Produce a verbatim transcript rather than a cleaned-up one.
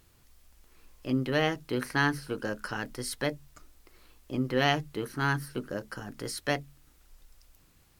Indua tullasluga kartespet. Indua tullasluga kartespet.